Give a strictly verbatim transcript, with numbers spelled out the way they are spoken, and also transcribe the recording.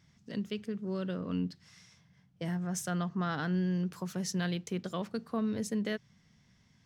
entwickelt wurde und ja, was da nochmal an Professionalität draufgekommen ist in der